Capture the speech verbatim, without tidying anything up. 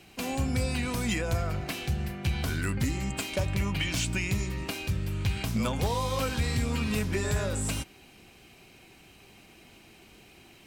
Умею я любить, как любишь ты, но волею небес